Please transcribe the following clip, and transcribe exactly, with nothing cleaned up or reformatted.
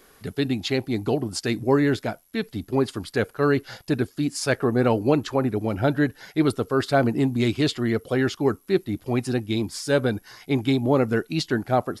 Defending champion Golden State Warriors got fifty points from Steph Curry to defeat Sacramento one twenty to one hundred. It was the first time in N B A history a player scored fifty points in a Game seven. In Game one of their Eastern Conference